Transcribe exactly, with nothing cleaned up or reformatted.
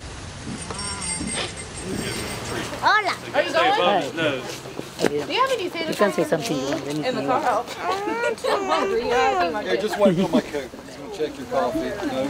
Hola. Are you going? Hi. No. Do you have any potato? You can say something you want. In the car. I'm hungry. Yeah, just wipe out my coat. He's going to check your coffee. No.